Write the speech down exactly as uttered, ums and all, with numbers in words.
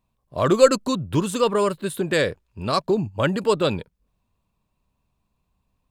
అడుగడుక్కు దురుసుగా ప్రవర్తిస్తుంటే నాకు మండిపోతోంది.